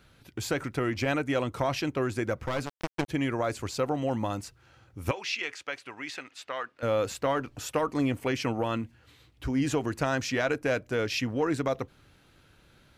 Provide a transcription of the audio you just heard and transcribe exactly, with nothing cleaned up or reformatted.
Secretary Janet Yellen cautioned Thursday that prices will continue to rise for several more months, though she expects the recent start, uh, start, startling inflation run to ease over time. She added that uh, she worries about the